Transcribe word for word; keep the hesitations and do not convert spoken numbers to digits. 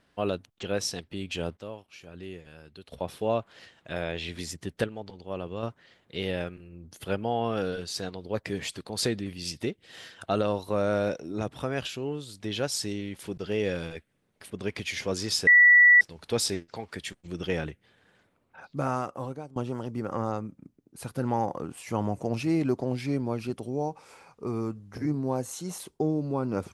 Moi, la Grèce, c'est un pays que j'adore. Je suis allé euh, deux, trois fois. Euh, j'ai visité tellement d'endroits là-bas. Et euh, vraiment, euh, c'est un endroit que je te conseille de visiter. Alors, euh, la première chose, déjà, c'est il faudrait, euh, faudrait que tu choisisses. Donc, toi, c'est quand que tu voudrais aller? Bah, regarde, moi j'aimerais bien, euh, certainement euh, sur mon congé. Le congé, moi j'ai droit euh, du mois six au mois neuf.